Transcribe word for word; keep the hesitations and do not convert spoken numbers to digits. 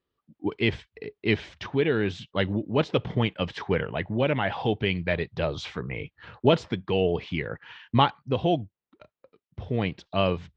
if if Twitter is like, what's the point of Twitter? Like, what am I hoping that it does for me? What's the goal here? My the whole point of